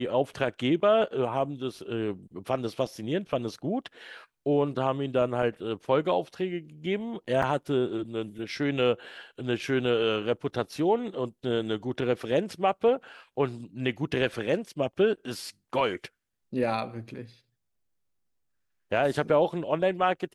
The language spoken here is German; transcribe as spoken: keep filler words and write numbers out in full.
Die Auftraggeber äh, haben das, äh, fanden das faszinierend, fanden es gut und haben ihm dann halt äh, Folgeaufträge gegeben. Er hatte eine, eine schöne, eine schöne äh, Reputation und eine, eine gute Referenzmappe. Und eine gute Referenzmappe ist Gold. Ja, wirklich. Ja, ich habe ja auch ein Online-Marketing